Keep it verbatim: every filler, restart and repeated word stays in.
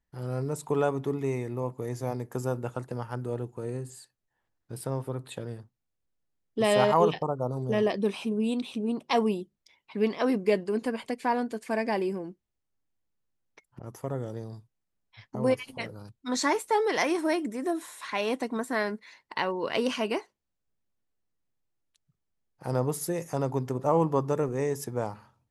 انا الناس كلها بتقول لي اللي هو كويسه يعني، كذا دخلت مع حد وقاله كويس، بس انا ما اتفرجتش عليها. بس لا لا هحاول لا اتفرج عليهم لا يعني. لا، دول حلوين حلوين قوي، حلوين قوي بجد، وانت محتاج فعلا تتفرج عليهم. هتفرج عليهم، هحاول اتفرج عليهم. ومش عايز تعمل اي هواية جديدة في حياتك مثلا، او اي حاجة؟ انا بصي، انا كنت بتأول بتدرب ايه سباحه.